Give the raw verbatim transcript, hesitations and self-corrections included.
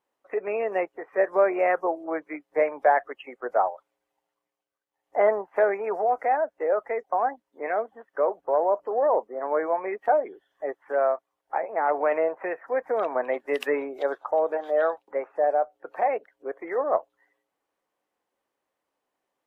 to me, and they just said, well, yeah, but we'll be paying back a cheaper dollar. And so you walk out and say, okay, fine, you know, just go blow up the world. You know, what do you want me to tell you? It's, uh, I, I went into Switzerland when they did the, it was called in there, they set up the peg with the euro.